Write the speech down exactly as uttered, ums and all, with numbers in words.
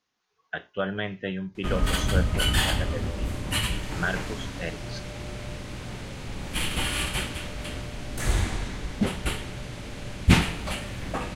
Actualmente hay un piloto sueco en la categoría, Marcus Ericsson.